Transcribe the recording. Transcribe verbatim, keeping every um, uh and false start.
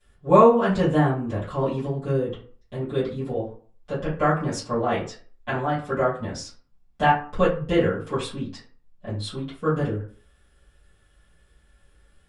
Woe unto them that call evil good, and good evil, that put darkness for light, and light for darkness, that put bitter for sweet, and sweet for bitter.